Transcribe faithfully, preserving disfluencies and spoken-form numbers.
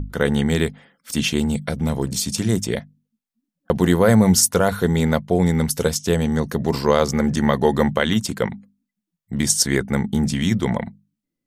крайней мере, в течение одного десятилетия. Обуреваемым страхами и наполненным страстями мелкобуржуазным демагогом-политиком, бесцветным индивидуумом,